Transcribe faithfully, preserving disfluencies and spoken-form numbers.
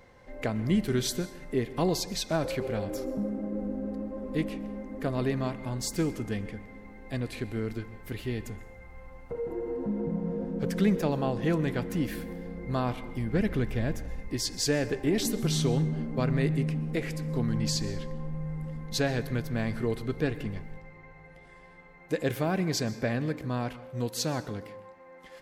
kan niet rusten eer alles is uitgepraat. Ik kan alleen maar aan stilte denken en het gebeurde vergeten. Het klinkt allemaal heel negatief, maar in werkelijkheid is zij de eerste persoon waarmee ik echt communiceer. Zij het met mijn grote beperkingen. De ervaringen zijn pijnlijk, maar noodzakelijk.